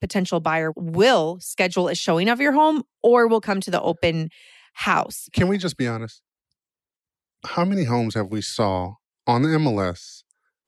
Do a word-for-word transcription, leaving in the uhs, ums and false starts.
potential buyer will schedule a showing of your home or will come to the open house. Can we just be honest? How many homes have we saw on the M L S